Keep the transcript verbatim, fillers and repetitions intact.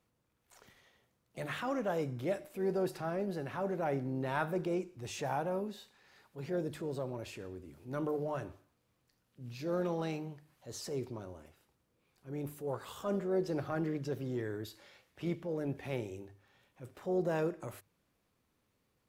And how did I get through those times, and how did I navigate the shadows? Well, here are the tools I want to share with you. Number one, journaling has saved my life. I mean, for hundreds and hundreds of years, people in pain have pulled out a